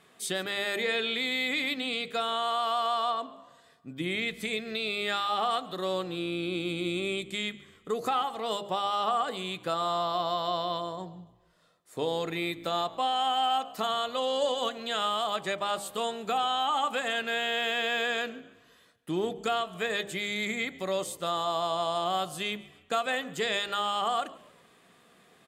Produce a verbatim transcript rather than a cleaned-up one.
σε μέρη ελληνικά, δίθυνη Ανδρονίκη, ρούχα ευρωπαϊκά. Φορεί τα παταλόνια και πας στον καβενέν, του καβέτσι προστάζει καβέν και ναρ